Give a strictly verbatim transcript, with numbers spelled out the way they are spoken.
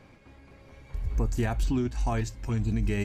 But the absolute highest point in the game